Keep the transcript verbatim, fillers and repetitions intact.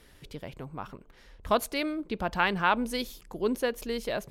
die Rechnung machen. Trotzdem, die Parteien haben sich grundsätzlich erstmal